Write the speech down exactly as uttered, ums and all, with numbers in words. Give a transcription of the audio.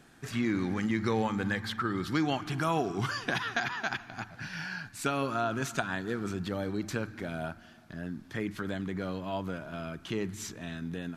with you when you go on the next cruise. We want to go. So uh, this time it was a joy. We took uh, and paid for them to go, all the uh, kids, and then